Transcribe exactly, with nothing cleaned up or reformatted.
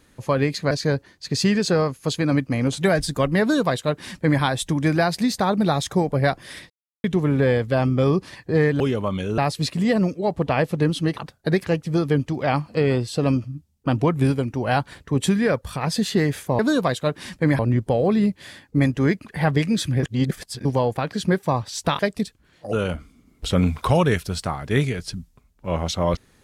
For at det ikke skal være, skal, skal sige det, så forsvinder mit manus. Så det er altid godt. Men jeg ved jo faktisk godt, hvem jeg har i studiet. Lad os lige starte med Lars Kaaber her. Du vil øh, være med. Øh, oh, jeg var med. Lars, vi skal lige have nogle ord på dig for dem, som ikke, at ikke rigtig ved, hvem du er. Øh, selvom man burde vide, hvem du er. Du er tidligere pressechef for... Jeg ved jo faktisk godt, hvem jeg har Nye Borgerlige, men du er ikke her hvilken som helst. Du var jo faktisk med fra start, rigtigt? Øh, sådan kort efter start, ikke? Og har så også